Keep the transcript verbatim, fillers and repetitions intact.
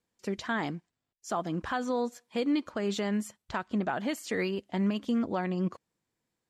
through time, solving puzzles, hidden equations, talking about history, and making learning cool.